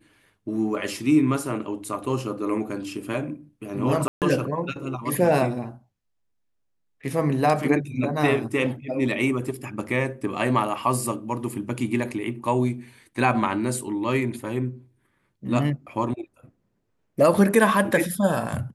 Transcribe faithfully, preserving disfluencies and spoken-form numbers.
وعشرين مثلا او تسعتاشر، ده لو ما كانش فاهم يعني، هو ما بقول لك تسعتاشر اه. ده طلع واحد وعشرين. فيفا فيفا من اللعب فكره بجد اللي انك انا ت- تعمل بحبها تبني قوي. لعيبه، تفتح باكات، تبقى قايمه على حظك برضو في الباك يجي لك لعيب قوي، تلعب مع الناس اونلاين، فاهم؟ لا حوار ممتع. لا وغير كده حتى فيفا